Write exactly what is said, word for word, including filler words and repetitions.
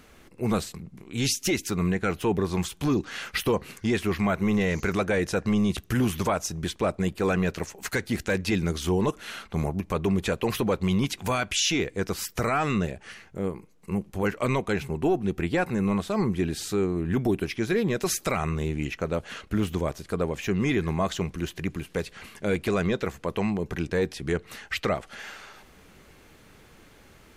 у нас естественно, мне кажется, образом всплыл, что если уж мы отменяем, предлагается отменить плюс двадцать бесплатных километров в каких-то отдельных зонах, то, может быть, подумайте о том, чтобы отменить вообще это странное, ну, оно, конечно, удобное, приятное, но на самом деле с любой точки зрения это странная вещь, когда плюс двадцать, когда во всем мире, ну, максимум плюс три, плюс пять километров, потом прилетает тебе штраф.